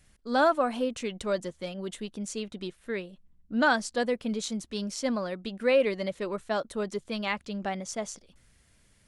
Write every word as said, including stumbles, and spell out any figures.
Love or hatred towards a thing which we conceive to be free must, other conditions being similar, be greater than if it were felt towards a thing acting by necessity.